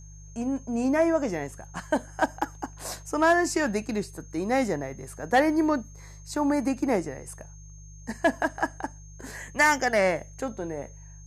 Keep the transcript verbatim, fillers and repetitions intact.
い、いないわけじゃないですか。その話をできる人っていないじゃないですか。誰にも証明できないじゃないですか。なんかね、ちょっとね、